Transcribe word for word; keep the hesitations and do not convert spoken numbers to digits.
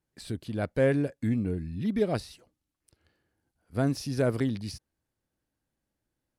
ce qu'il appelle une libération. vingt-six avril